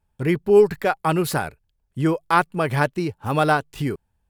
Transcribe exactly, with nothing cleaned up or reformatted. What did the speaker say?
रिपोर्टका अनुसार यो आत्मघाती हमला थियो।